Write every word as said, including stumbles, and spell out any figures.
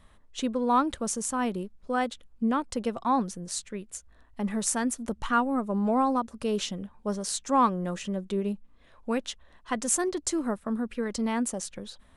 She belonged to a society pledged not to give alms in the streets, and her sense of the power of a moral obligation was a strong notion of duty, which had descended to her from her Puritan ancestors.